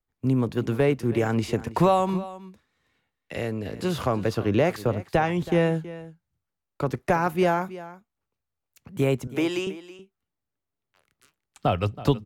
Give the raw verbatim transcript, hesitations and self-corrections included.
Niemand wilde weten hoe die aan die centen kwam. En uh, het was gewoon best wel relaxed. We hadden een tuintje. Ik had een cavia. Die heette Billy. Nou, dat, tot,